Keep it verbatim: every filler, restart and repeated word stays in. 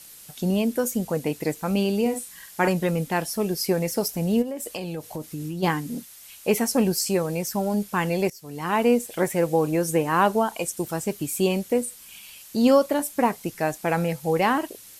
quinientas cincuenta y tres familias para implementar soluciones sostenibles en lo cotidiano. Esas soluciones son paneles solares, reservorios de agua, estufas eficientes y otras prácticas para mejorar